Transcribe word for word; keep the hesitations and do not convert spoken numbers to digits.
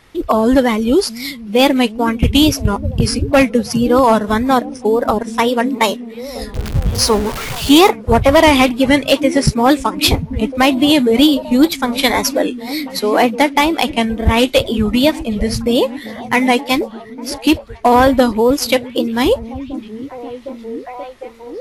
all the values where my quantity is not is equal to zero or one or four or five and nine. So here whatever I had given, it is a small function. It might be a very huge function as well. So at that time I can write a U D F in this way and I can skip all the whole step in my